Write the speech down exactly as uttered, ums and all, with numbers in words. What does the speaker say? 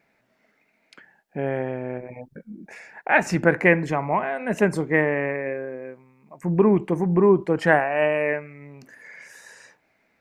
Eh, eh sì, perché diciamo, eh, nel senso che mm, fu brutto, fu brutto, cioè, ehm,